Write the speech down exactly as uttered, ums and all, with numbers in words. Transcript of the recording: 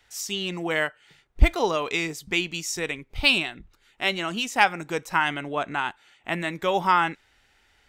scene where Piccolo is babysitting Pan, and, you know, he's having a good time and whatnot. And then Gohan